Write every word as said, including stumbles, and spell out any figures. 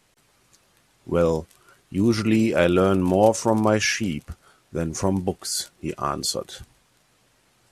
“Well, usually I learn more from my sheep than from books,” he answered.